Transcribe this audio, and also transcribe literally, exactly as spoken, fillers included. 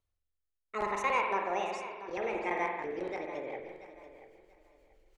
A la façana nord-oest hi ha una entrada amb llinda de pedra.